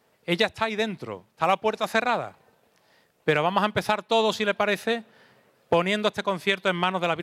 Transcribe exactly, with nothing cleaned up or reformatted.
Ella está ahí dentro, está la puerta cerrada. Pero vamos a empezar todos, si le parece, poniendo este concierto en manos de la Virgen.